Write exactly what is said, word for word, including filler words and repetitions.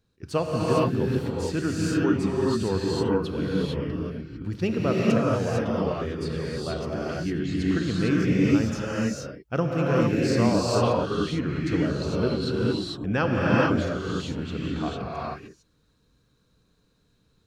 It's often difficult to consider the importance of historical events while you're living. If we think about the technological advances over the last fifty years, it's pretty amazing in hindsight. I don't think I even saw a personal computer until I was in middle school, and now we have Microsoft computers in our pocket.